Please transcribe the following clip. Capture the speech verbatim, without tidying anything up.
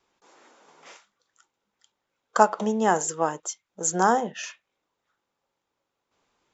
как меня звать знаешь